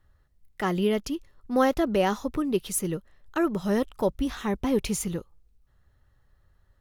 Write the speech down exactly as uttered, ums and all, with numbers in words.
কালি ৰাতি মই এটা বেয়া সপোন দেখিছিলোঁ আৰু ভয়ত কঁপি সাৰ পাই উঠিছিলোঁ